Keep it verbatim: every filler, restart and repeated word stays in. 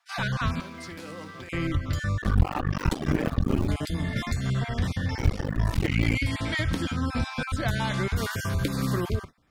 until they keep me to the tiger's throat.